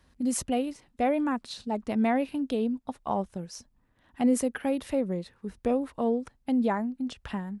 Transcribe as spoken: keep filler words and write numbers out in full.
It is played very much like the American game of authors, and is a great favorite with both old and young in Japan.